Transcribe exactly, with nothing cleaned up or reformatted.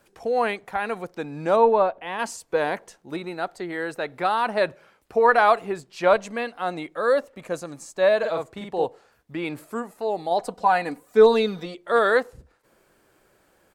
point, kind of with the Noah aspect leading up to here, is that God had poured out His judgment on the earth because of instead of people being fruitful, multiplying, and filling the earth,